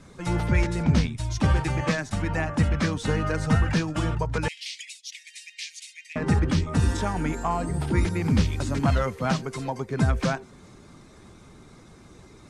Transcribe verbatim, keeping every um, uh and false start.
Are you feeling me? Skip it, dance, skip that, dip it, do say that's how we do it, bubble. Tell me, are you feeling me? As a matter of fact, we come up, we can have fat.